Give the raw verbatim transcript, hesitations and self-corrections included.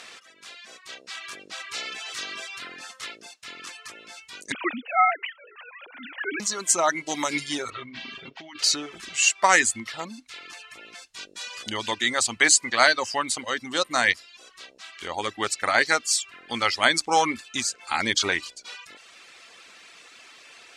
Können Sie uns sagen, wo man hier ähm, gut äh, speisen kann? Ja, da ging es am besten gleich da vorne zum alten Wirt rein. Der hat ein gutes Gereicherts und ein Schweinsbraten ist auch nicht schlecht.